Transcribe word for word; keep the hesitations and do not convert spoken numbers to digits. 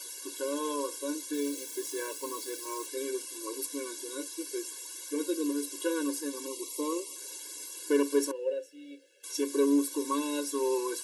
escuchaba bastante, empecé a conocer nuevos géneros como esos que me mencionaste, pues yo antes no los escuchaba, no sé, no me gustaban, pero pues ahora sí siempre busco más o